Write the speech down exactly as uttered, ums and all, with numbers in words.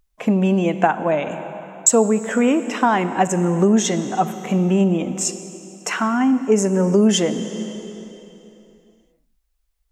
convenient that way. So we create time as an illusion of convenience. Time is an illusion.